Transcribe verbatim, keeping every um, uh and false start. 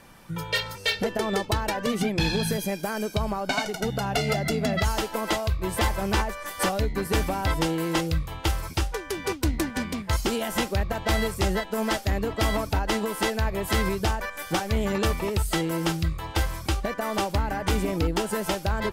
Então não para de gemir, você sentando com maldade, putaria de verdade, com toque de sacanagem, só eu que sei fazer. E é cinquenta tão de cinza, tô metendo com vontade, você na agressividade vai me enlouquecer. Então não para de gemir, você sentando